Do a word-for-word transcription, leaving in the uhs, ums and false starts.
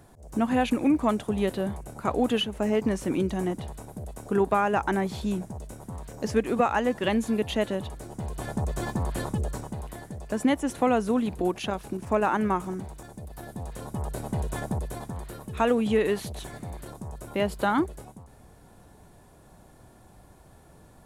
Noch herrschen unkontrollierte, chaotische Verhältnisse im Internet. Globale Anarchie. Es wird über alle Grenzen gechattet. Das Netz ist voller Soli-Botschaften, voller Anmachen. Hallo, hier ist... Wer ist da?